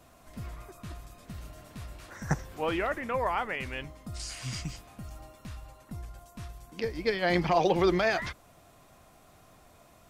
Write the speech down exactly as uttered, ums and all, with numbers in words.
Well, you already know where I'm aiming. You get, you get aim all over the map.